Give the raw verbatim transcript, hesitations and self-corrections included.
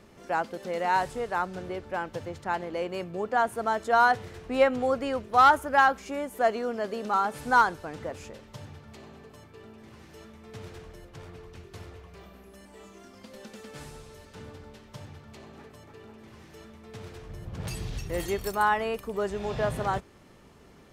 પ્રાપ્ત થઈ રહ્યા છે। રામ મંદિર પ્રાણ પ્રતિષ્ઠાને લઈને મોટા સમાચાર। પીએમ મોદી ઉપવાસ રાખશે, સરયુ નદીમાં સ્નાન પણ કરશે। જે પ્રમાણે ખૂબ જ મોટા સમાચાર।